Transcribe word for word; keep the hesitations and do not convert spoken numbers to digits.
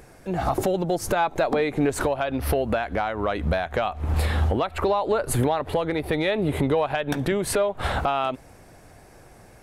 A foldable step, that way you can just go ahead and fold that guy right back up. Electrical outlets, if you want to plug anything in, you can go ahead and do so. Um,